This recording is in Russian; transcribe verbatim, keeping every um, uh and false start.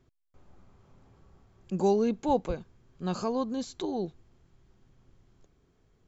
голые попы на холодный стул